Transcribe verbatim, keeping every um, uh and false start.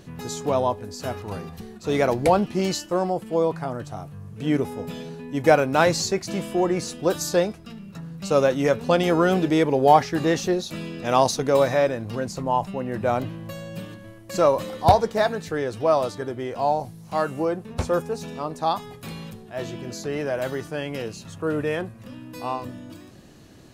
to swell up and separate. So you got a one-piece thermal foil countertop. Beautiful. You've got a nice sixty forty split sink so that you have plenty of room to be able to wash your dishes and also go ahead and rinse them off when you're done. So all the cabinetry as well is going to be all hardwood surfaced on top. As you can see that everything is screwed in. Um,